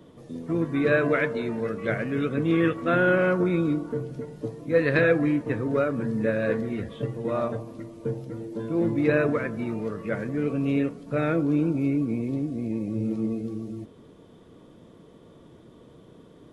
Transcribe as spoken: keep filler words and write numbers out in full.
مكتوب يا وعدي ورجع للغني القاوي، يا الهاوي تهوى من لا ليه سطوى. مكتوب يا وعدي ورجع للغني القاوي.